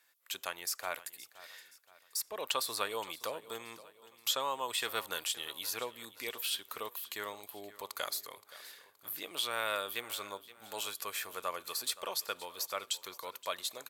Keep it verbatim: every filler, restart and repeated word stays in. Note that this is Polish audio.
czytanie z kartki. Sporo czasu zajęło mi to, bym przełamał się wewnętrznie i zrobił pierwszy krok w kierunku podcastu. Wiem, że wiem, że no, może to się wydawać dosyć proste, bo wystarczy tylko odpalić